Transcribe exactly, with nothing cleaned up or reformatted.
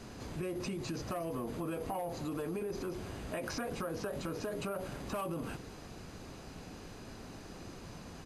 their teachers tell them, or their pastors or their ministers, et cetera, et cetera, et cetera, tell them.